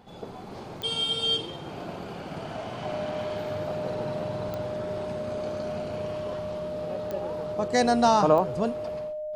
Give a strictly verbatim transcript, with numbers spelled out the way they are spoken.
okay ನನ್ನ ಧ್ವನಿ